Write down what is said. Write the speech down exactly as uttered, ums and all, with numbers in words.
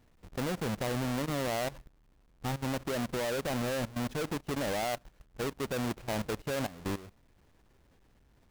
จะไม่สนใจมึงได้ไงวะมามาเตรียมตัวด้วยกันเลยมึงช่วยกูคิดหน่อยว่าเฮ้ยกูจะมีแผนไปเที่ยวไหนดี